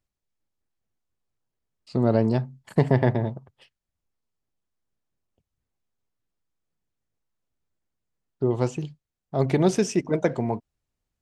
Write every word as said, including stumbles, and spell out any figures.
Es una araña. Estuvo fácil. Aunque no sé si cuenta como